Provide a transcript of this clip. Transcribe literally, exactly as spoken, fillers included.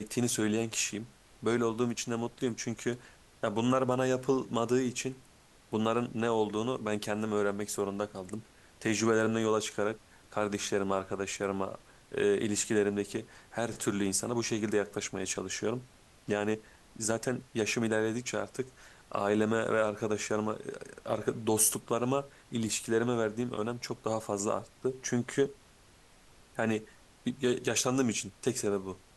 ettiğini söyleyen kişiyim. Böyle olduğum için de mutluyum çünkü ya bunlar bana yapılmadığı için bunların ne olduğunu ben kendim öğrenmek zorunda kaldım. Tecrübelerimden yola çıkarak kardeşlerime, arkadaşlarıma, e, ilişkilerimdeki her türlü insana bu şekilde yaklaşmaya çalışıyorum. Yani zaten yaşım ilerledikçe artık aileme ve arkadaşlarıma, e, arka- dostluklarıma, ilişkilerime verdiğim önem çok daha fazla arttı. Çünkü hani ya- yaşlandığım için tek sebep bu.